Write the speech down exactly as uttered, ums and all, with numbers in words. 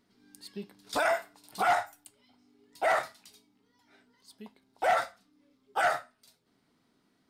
Speak. Speak.